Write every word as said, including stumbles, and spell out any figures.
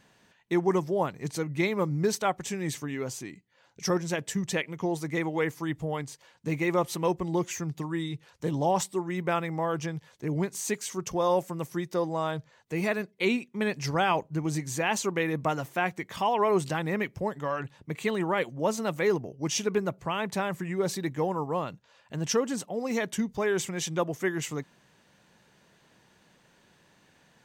it would have won. It's a game of missed opportunities for U S C. The Trojans had two technicals that gave away free points. They gave up some open looks from three. They lost the rebounding margin. They went six for twelve from the free throw line. They had an eight-minute drought that was exacerbated by the fact that Colorado's dynamic point guard, McKinley Wright, wasn't available, which should have been the prime time for U S C to go on a run. And the Trojans only had two players finish in double figures for the